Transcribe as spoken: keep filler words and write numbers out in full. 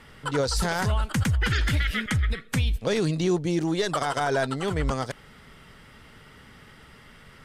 Diyos, ha? Oy, hindi ubiro yan. Baka akala ninyo may mga